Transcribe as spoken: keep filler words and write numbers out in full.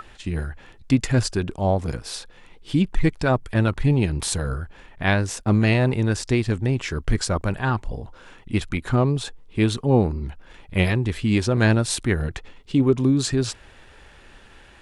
Gier detested all this. He picked up an opinion, sir, as a man in a state of nature picks up an apple. It becomes his own, and if he is a man of spirit, he would lose his